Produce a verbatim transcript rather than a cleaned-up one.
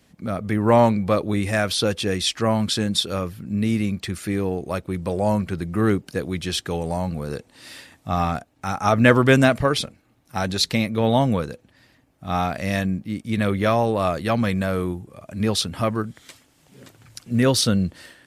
uh, be wrong, but we have such a strong sense of needing to feel like we belong to the group that we just go along with it. Uh, I, I've never been that person. I just can't go along with it. Uh, and, you know, y'all uh, y'all may know Nielsen Hubbard. Nielsen